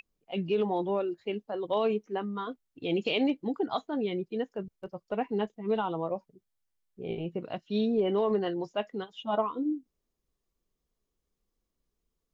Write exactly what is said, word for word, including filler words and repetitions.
يأجلوا موضوع الخلفة لغاية لما، يعني كأن ممكن أصلا، يعني في ناس كانت بتقترح إنها تتعمل على مراحل، يعني تبقى في نوع من المساكنة شرعا.